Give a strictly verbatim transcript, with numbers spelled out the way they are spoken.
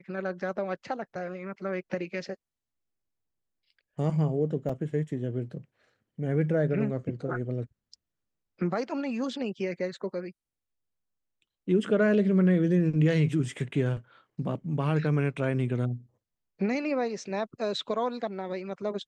देखने लग जाता हूँ, अच्छा लगता है भाई, मतलब एक तरीके से। हाँ हाँ, वो तो काफी सही चीज है फिर तो। मैं भी ट्राई हम्म। करूंगा फिर तो ये वाला। भाई तुमने यूज नहीं किया क्या इसको कभी? यूज करा है लेकिन मैंने with in India he use किया। बा, बाहर का मैंने ट्राई नहीं करा। नहीं नहीं भाई, स्नैप स्क्रॉल करना भाई, मतलब